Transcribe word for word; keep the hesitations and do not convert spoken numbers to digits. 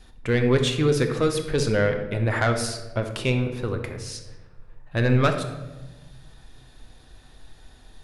during which he was a close prisoner in the house of King Phylacus, and in much